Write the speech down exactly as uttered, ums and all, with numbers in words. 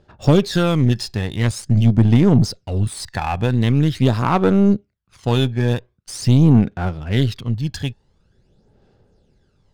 Heute mit der ersten Jubiläumsausgabe, nämlich wir haben Folge zehn erreicht und die trägt